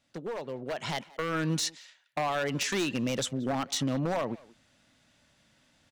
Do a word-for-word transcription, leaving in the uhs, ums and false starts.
the world, or what had earned our intrigue and made us want to know more.